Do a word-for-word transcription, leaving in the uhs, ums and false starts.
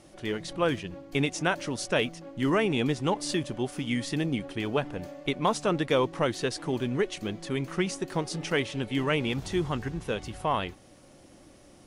nuclear explosion. In its natural state, uranium is not suitable for use in a nuclear weapon. It must undergo a process called enrichment to increase the concentration of uranium two thirty-five.